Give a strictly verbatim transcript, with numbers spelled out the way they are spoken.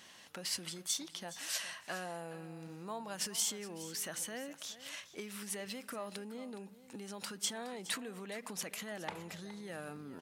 post-soviétique, euh, membre associé au CERSEC, et vous avez coordonné donc, les entretiens et tout le volet consacré à la Hongrie euh,